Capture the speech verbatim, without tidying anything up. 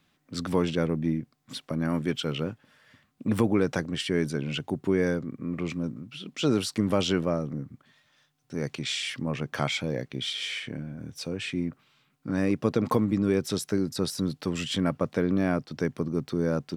z gwoździa robi wspaniałą wieczerzę. I w ogóle tak myśli o jedzeniu, że kupuje różne, przede wszystkim warzywa, to jakieś może kasze, jakieś coś i, i potem kombinuje, co z, te, co z tym to wrzuci na patelnię, a tutaj podgotuje, a tu